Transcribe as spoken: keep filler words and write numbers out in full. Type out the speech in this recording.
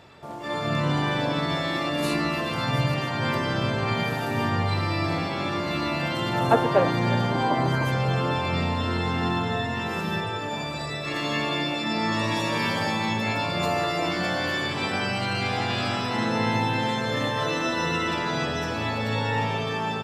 अच्छा चलो।